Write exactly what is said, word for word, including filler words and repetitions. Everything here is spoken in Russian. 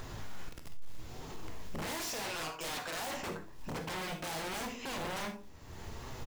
National Geographic документальные фильмы.